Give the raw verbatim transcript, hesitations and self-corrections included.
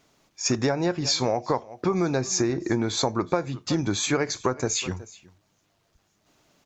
Ces dernières y sont encore peu menacées et ne semblent pas victimes de surexploitation.